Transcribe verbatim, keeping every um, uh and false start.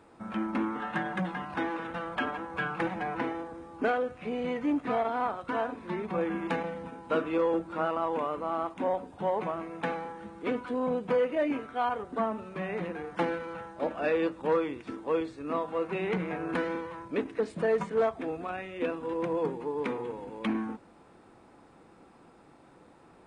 dalkiidinka qarribay dadyow kala wada qoqoban intuu degay qarba meel oo ay qoys qoys noqdeen mid kasta isla qumayaho